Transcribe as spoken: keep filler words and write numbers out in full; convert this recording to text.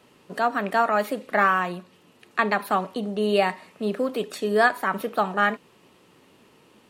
เก้าพันเก้าร้อยสิบ รายอันดับสองอินเดียมีผู้ติดเชื้อสามสิบสองล้าน